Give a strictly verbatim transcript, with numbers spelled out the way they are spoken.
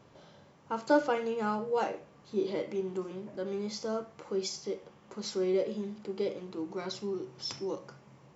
after finding out what he had been doing, the minister persuaded him to get into grassroots work